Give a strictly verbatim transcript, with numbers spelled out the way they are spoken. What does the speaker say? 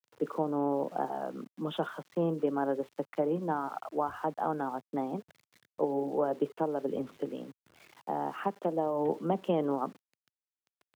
بيكونوا مشخصين بمرض السكري نوع واحد أو نوع اثنين وبيتطلب الإنسولين. حتى لو ما كانوا